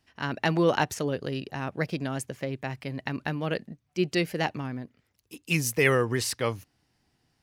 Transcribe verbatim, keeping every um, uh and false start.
Um, and we'll absolutely uh, recognise the feedback and, and, and what it did do for that moment. Is there a risk of